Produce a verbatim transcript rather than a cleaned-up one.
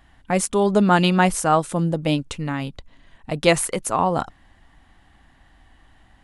I stole the money myself from the bank tonight. I guess it's all up.